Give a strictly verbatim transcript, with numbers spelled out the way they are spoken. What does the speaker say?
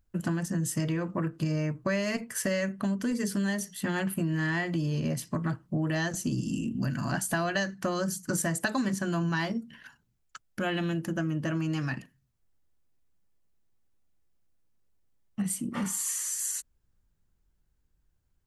lo tomes en serio porque puede ser, como tú dices, una decepción al final y es por las puras y bueno, hasta ahora todo, es- o sea, está comenzando mal, probablemente también termine mal. Así es.